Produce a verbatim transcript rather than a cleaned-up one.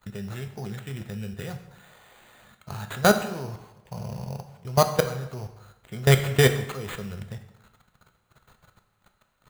된지 꼭 일주일이 됐는데요. 아, 지난주 어, 요맘때만 해도 굉장히 기대에 붙어 있었는데